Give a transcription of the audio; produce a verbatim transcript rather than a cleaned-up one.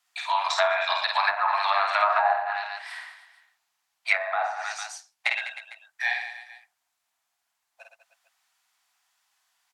y como no saben dónde ponerlo cuando van a trabajar. Y además, además el, el,